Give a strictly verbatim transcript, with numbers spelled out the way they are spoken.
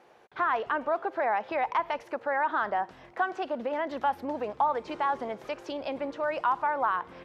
Hi, I'm Brooke Caprera here at F X Caprera Honda. Come take advantage of us moving all the two thousand sixteen inventory off our lot.